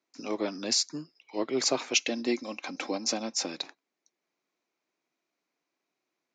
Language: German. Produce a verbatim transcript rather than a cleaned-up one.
Organisten, Orgelsachverständigen und Kantoren seiner Zeit.